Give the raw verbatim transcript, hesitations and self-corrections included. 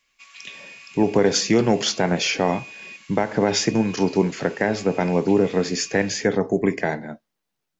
L'operació no obstant això, va acabar sent un rotund fracàs davant la dura resistència republicana.